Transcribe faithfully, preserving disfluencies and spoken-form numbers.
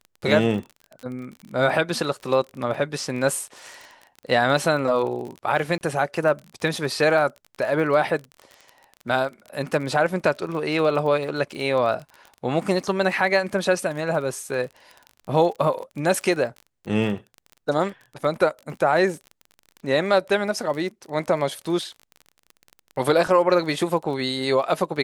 بجد. امم. أم- ما بحبش الاختلاط، ما بحبش الناس. يعني مثلا لو عارف انت ساعات كده بتمشي في الشارع تقابل واحد، ما انت مش عارف انت هتقول له ايه ولا هو يقول لك ايه و... وممكن يطلب منك حاجة انت مش عايز تعملها، بس هو, هو الناس كده. امم. تمام. فانت انت عايز يا اما تعمل نفسك عبيط وانت ما شفتوش، وفي الاخر هو برضك بيشوفك وبيوقفك